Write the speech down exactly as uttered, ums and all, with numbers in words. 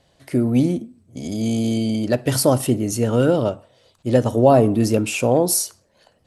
Que oui, il- la personne a fait des erreurs, il a droit à une deuxième chance,